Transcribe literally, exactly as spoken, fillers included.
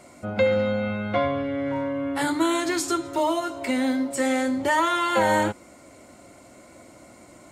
Am I just a poor contender?